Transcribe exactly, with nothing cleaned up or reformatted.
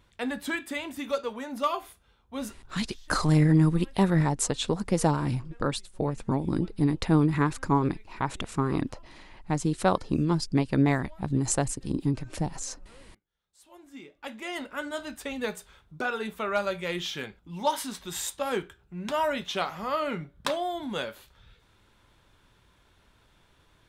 And the two teams he got the wins off was... I declare nobody ever had such luck as I, burst forth Roland in a tone half comic, half defiant, as he felt he must make a merit of necessity and confess. Swansea, again, another team that's battling for relegation. Losses to Stoke, Norwich at home, Bournemouth.